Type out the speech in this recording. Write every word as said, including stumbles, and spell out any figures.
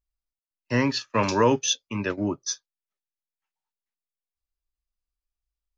Hangs from ropes in the woods.